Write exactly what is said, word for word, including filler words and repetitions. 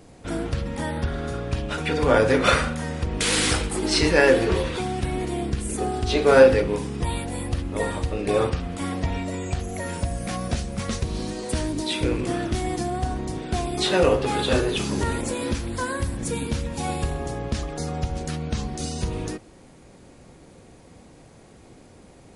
학교도 가야 되고 씻어야 되고 이것도 찍어야 되고 너무 바쁜데요. 지금 책을 어떻게 짜야 될지 모르겠어요.